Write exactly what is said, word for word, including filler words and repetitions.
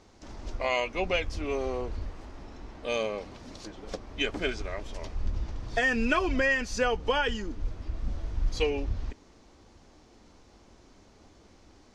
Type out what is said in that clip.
Uh, go back to, uh, uh, yeah, finish it out, I'm sorry. And no man shall buy you. So